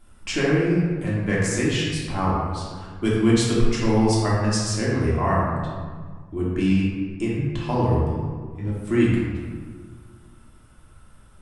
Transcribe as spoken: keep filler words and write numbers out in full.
Trary and vexatious powers, with which the patrols are necessarily armed, would be intolerable in a frigate.